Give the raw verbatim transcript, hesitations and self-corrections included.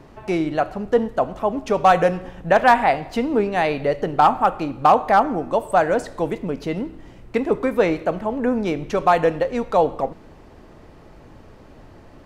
Kỳ là thông tin Tổng thống Joe Biden đã ra hạn chín mươi ngày để tình báo Hoa Kỳ báo cáo nguồn gốc virus Covid mười chín. Kính thưa quý vị, Tổng thống đương nhiệm Joe Biden đã yêu cầu cộng